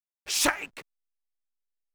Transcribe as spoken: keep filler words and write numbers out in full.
Shake!